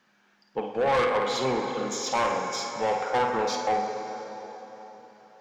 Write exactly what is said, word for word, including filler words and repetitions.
The boy observed in silence while progress halted.